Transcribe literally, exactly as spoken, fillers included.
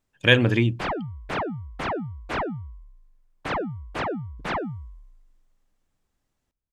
ريال مدريد.